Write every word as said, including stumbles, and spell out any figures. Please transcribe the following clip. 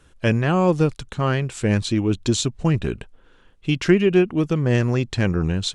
and now that the kind fancy was disappointed, he treated it with a manly tenderness